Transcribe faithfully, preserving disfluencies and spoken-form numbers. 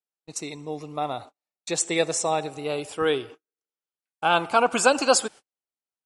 in Malden Manor, just the other side of the A three, and kind of presented us with